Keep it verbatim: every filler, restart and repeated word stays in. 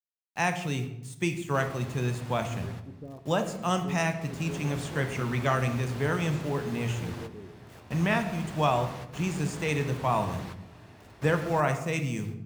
actually speaks directly to this question. Let's unpack the teaching of Scripture regarding this very important issue. In Matthew twelve, Jesus stated the following, "Therefore I say to you,